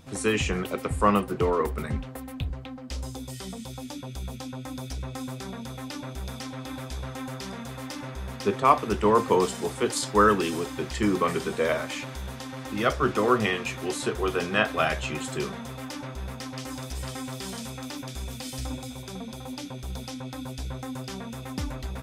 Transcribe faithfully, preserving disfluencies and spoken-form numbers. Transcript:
position at the front of the door opening. The top of the doorpost will fit squarely with the tube under the dash. The upper door hinge will sit where the net latch used to.